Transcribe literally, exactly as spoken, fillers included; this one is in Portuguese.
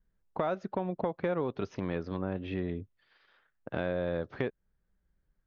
quase como qualquer outro, assim mesmo, né? De, é, porque